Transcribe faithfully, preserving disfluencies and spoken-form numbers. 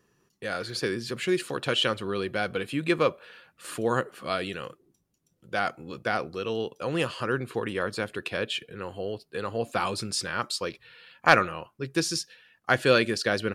Yeah, I was gonna say, I'm sure these four touchdowns were really bad, but if you give up four, uh, you know, that that little, only one hundred forty yards after catch in a whole in a whole thousand snaps, like I don't know, like this is, I feel like this guy's been